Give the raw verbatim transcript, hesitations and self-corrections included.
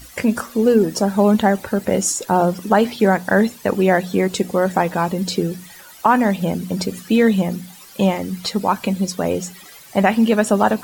concludes our whole entire purpose of life here on earth, that we are here to glorify God and to honor him and to fear him and to walk in his ways. And that can give us a lot of